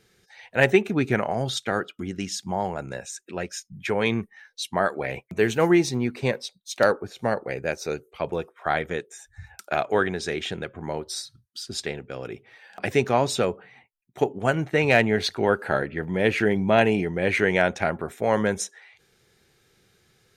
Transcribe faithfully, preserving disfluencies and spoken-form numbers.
And I think we can all start really small on this, like join SmartWay. There's no reason you can't start with SmartWay. That's a public-private uh, organization that promotes sustainability. I think also put one thing on your scorecard. You're measuring money, you're measuring on-time performance.